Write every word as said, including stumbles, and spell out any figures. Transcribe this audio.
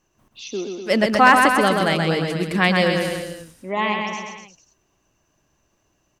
In the classic love language, we kind of... Right.